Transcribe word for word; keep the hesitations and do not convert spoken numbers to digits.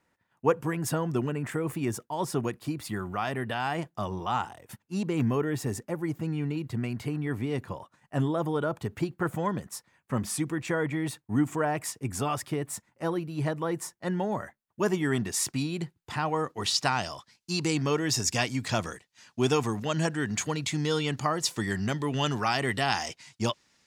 What brings home the winning trophy is also what keeps your ride or die alive. eBay Motors has everything you need to maintain your vehicle and level it up to peak performance, from superchargers, roof racks, exhaust kits, L E D headlights, and more. Whether you're into speed, power, or style, eBay Motors has got you covered. With over one hundred twenty-two million parts for your number one ride or die, you'll